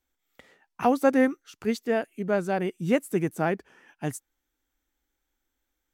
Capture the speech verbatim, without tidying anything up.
Außerdem spricht er über seine jetzige Zeit als